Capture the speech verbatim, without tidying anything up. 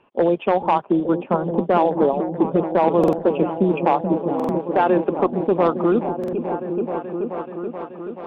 O H L Hockey returned to Belleville because Belleville is such a huge hockey town. That is the purpose of our group.